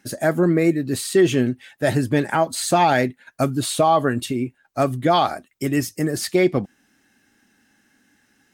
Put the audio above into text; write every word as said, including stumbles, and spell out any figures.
has ever made a decision that has been outside of the sovereignty of God. It is inescapable.